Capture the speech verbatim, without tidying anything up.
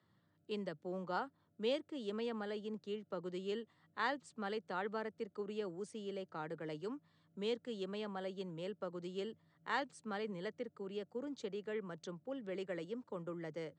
இந்த பூங்கா மேற்கு இமயமலையின் கீழ்ப்பகுதியில் ஆல்ப்ஸ் மலைத் தாழ்வாரத்திற்குரிய ஊசியிலை காடுகளையும், மேற்கு இமயமலையின் மேல் பகுதியில் ஆல்ப்ஸ் மலை நிலத்திற்குரிய குறுஞ்செடிகள் மற்றும் புல்வெளிகளையும் கொண்டுள்ளது.